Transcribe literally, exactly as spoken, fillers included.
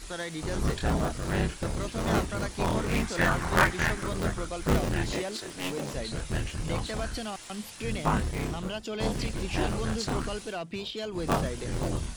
আপনারা ডিটেইলস দেখতে পাবেন। তো প্রথমে আপনারা কি করবেন, চলে আসবেন কৃষক বন্ধু প্রকল্পের অফিশিয়াল ওয়েবসাইট। দেখতে পাচ্ছেন অন স্ক্রিনে আমরা চলে এসেছি কৃষক বন্ধু প্রকল্পের অফিশিয়াল ওয়েবসাইটে।